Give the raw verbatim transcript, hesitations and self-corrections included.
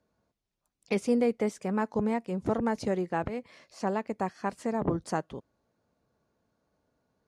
Ezin daitezke emakumeak informaziorik gabe salaketak jartzera bultzatu.